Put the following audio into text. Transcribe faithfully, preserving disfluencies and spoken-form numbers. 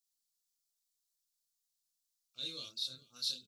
ايوه، عشان عشان